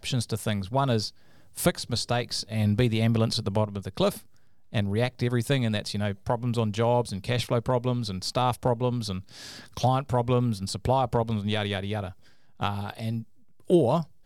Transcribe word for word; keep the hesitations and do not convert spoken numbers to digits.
options to things. One is fix mistakes and be the ambulance at the bottom of the cliff and react to everything, and that's, you know, problems on jobs and cash flow problems and staff problems and client problems and supplier problems and yada, yada, yada. Uh, and or